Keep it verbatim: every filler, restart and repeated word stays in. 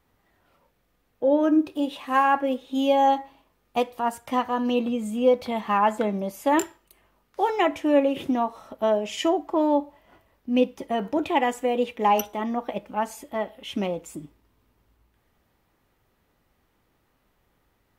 Und ich habe hier etwas karamellisierte Haselnüsse und natürlich noch äh, Schoko mit äh, Butter. Das werde ich gleich dann noch etwas äh, schmelzen.